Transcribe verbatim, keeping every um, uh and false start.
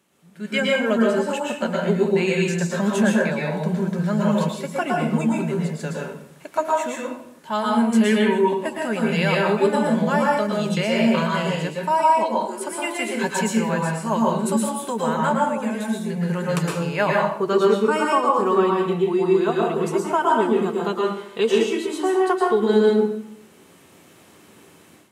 드디어 컬러도 사고 싶었다면 요거 내일 진짜 강추할게요. 어떤 폴드는 상관없이 색깔이 너무 이쁘네 진짜로. 핵각추. 다음은 젤 브로우 팩터인데요. 요거는 뭔가 했더니 이제 안에 이제 파이버, 섬유질이 같이 들어가 있어서 눈썹도 많아 보이게 할 수 있는 그런 녀석이에요. 보다시피 파이버가 들어가 있는 게 보이고요. 그리고 색깔은 이렇게 약간 애쉬빛이 살짝 도는